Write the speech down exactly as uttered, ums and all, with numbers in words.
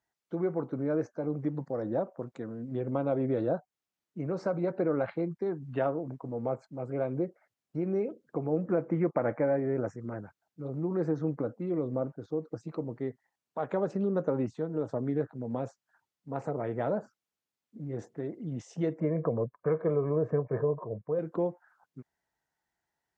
Tuve oportunidad de estar un tiempo por allá porque mi mi hermana vive allá y no sabía, pero la gente ya u como más más grande tiene como un platillo para cada día de la semana. Los lunes es un platillo, los martes otro, así como que acaba siendo una tradición de las familias como más más arraigadas y, este, y sí tienen como creo que los lunes hay un frijol con puerco,